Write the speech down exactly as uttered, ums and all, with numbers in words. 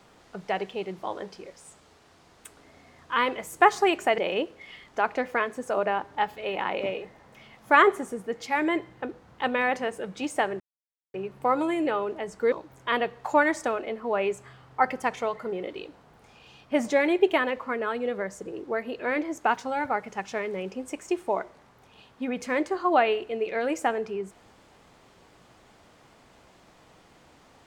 of dedicated volunteers. I'm especially excited today, Doctor Francis Oda, F A I A. Francis is the Chairman Emeritus of G seventy, formerly known as Group, and a cornerstone in Hawaii's architectural community. His journey began at Cornell University, where he earned his Bachelor of Architecture in nineteen sixty-four. He returned to Hawaii in the early seventies